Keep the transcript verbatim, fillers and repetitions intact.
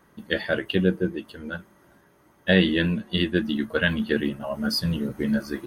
Iḥerkel-d ad ikemmel ayen i d-yeggran gar yineɣmasen yugi azaglu.